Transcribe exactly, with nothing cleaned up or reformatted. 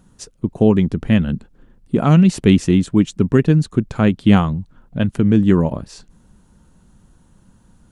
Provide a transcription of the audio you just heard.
According to Pennant, the only species which the Britons could take young and familiarise.